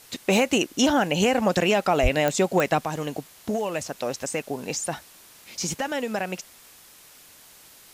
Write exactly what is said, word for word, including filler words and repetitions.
heti ihan hermot riekaleina, jos joku ei tapahdu niin kuin puolessa toista sekunnissa. Siis tämän ymmärrän, miksi